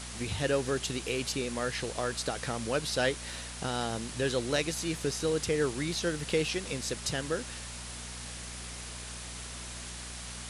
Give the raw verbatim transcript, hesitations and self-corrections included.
If you head over to the A T A Martial Arts dot com website, um, there's a Legacy Facilitator recertification in September.